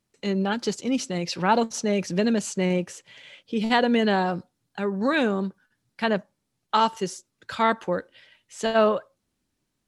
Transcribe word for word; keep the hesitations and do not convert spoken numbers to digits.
and not just any snakes, rattlesnakes, venomous snakes. He had them in a, a room kind of off this carport. So